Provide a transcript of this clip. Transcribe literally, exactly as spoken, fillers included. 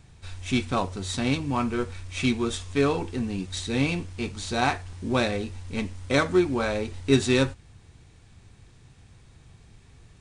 She felt the same wonder. She was filled in the same exact way, in every way, as if